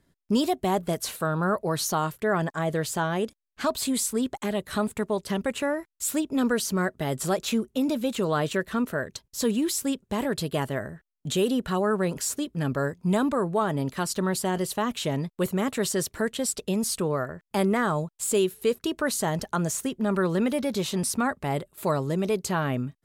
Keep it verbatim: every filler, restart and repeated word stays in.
Need a bed that's firmer or softer on either side? Helps you sleep at a comfortable temperature? Sleep Number Smart Beds let you individualize your comfort, so you sleep better together. J D Power ranks Sleep Number number one in customer satisfaction with mattresses purchased in-store. And now, save fifty percent on the Sleep Number Limited Edition Smart Bed for a limited time.